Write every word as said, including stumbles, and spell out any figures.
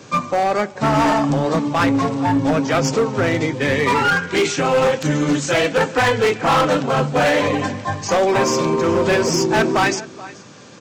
For a car or a bike or just a rainy day, be sure to save the friendly Commonwealth way. So listen to this advice.